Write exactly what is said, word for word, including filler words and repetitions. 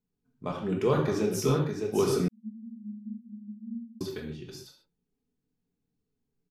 Mach nur dort Gesetze, wo es im notwendig ist.